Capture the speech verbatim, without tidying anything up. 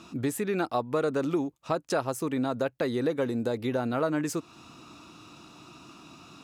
ಬಿಸಿಲಿನ ಅಬ್ಬರದಲ್ಲೂ ಹಚ್ಚ ಹಸುರಿನ ದಟ್ಟ ಎಲೆಗಳಿಂದ ಗಿಡ ನಳನಳಿಸುತ್ತ